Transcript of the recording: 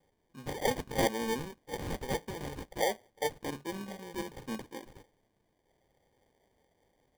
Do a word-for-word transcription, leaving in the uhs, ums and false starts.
Die Ausgrabungen erschlossen den Verkauf auf dem umliegenden Friedhof.